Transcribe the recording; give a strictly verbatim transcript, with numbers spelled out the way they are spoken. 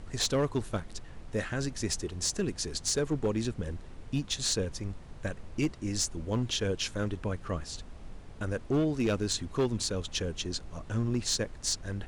historical fact, there has existed and still exists several bodies of men, each asserting that it is the one church founded by Christ, and that all the others who call themselves churches are only sects and